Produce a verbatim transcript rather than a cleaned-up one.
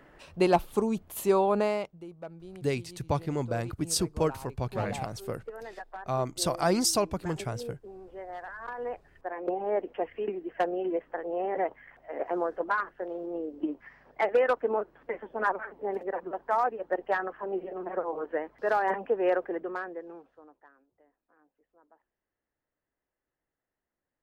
della fruizione dei bambini date to Pokemon Bank with support for Pokemon Transfer. Um, so I install Pokemon Transfer. In generale, stranieri, cioè figli di famiglie straniere, eh, è molto bassa nei nidi. È vero che molto spesso sono avanti nelle graduatorie perché hanno famiglie numerose, però è anche vero che le domande non sono tante, anzi sono abbastanza.